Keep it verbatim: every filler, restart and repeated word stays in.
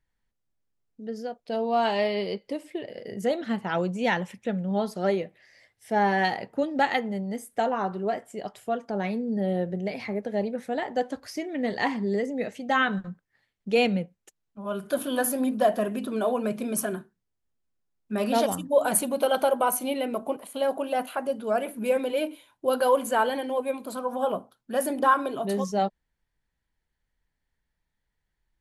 بالظبط. هو آه، الطفل زي ما هتعوديه على فكرة من هو صغير. فكون بقى ان الناس طالعة دلوقتي اطفال طالعين آه، بنلاقي حاجات غريبة، فلا ده تقصير من الاهل، لازم يبقى فيه دعم جامد. هو الطفل لازم يبدأ تربيته من اول ما يتم سنة. ما اجيش طبعا. اسيبه اسيبه ثلاث اربع سنين لما يكون اخلاقه كلها اتحدد وعرف بيعمل ايه، واجي اقول زعلان ان هو بيعمل تصرف غلط. لازم دعم الاطفال. بالظبط.